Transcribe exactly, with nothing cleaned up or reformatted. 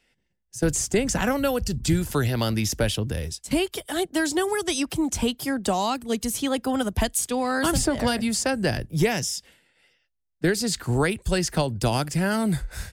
So it stinks. I don't know what to do for him on these special days. Take. I, there's nowhere that you can take your dog. Like, does he like go into the pet store? Or I'm so glad you said that. Yes. There's this great place called Dogtown.